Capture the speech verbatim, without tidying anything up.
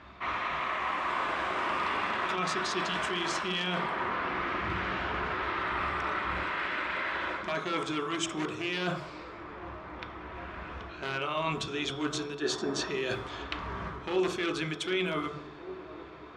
Classic city trees here. Back over to the Roost Wood here. And on to these woods in the distance here. All the fields in between are